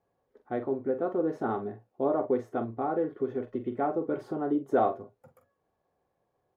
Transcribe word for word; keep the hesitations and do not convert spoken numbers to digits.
Hai completato l'esame, ora puoi stampare il tuo certificato personalizzato.